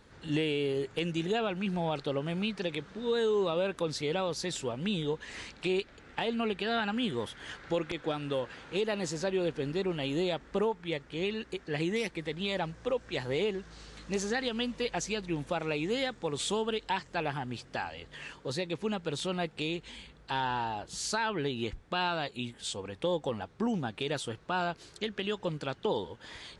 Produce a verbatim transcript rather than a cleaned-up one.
le endilgaba al mismo Bartolomé Mitre, que pudo haber considerado ser su amigo, que a él no le quedaban amigos, porque cuando era necesario defender una idea propia, que él, las ideas que tenía eran propias de él, necesariamente hacía triunfar la idea por sobre hasta las amistades. O sea que fue una persona que a sable y espada, y sobre todo con la pluma que era su espada, él peleó contra todo.